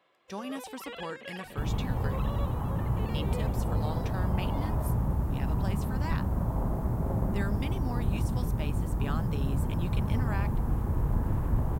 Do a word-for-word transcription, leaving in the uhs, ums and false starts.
Join us for support in a first-year group. Need tips for long-term maintenance? We have a place for that. There are many more useful spaces beyond these, and you can interact